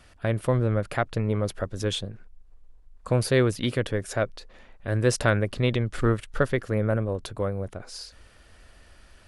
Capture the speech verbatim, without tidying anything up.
I informed them of Captain Nemo's proposition. Conseil was eager to accept, and this time the Canadian proved perfectly amenable to going with us.